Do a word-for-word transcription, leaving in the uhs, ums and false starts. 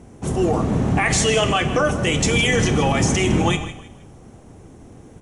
Four. Actually, on my birthday two years ago, I stayed in Wayne.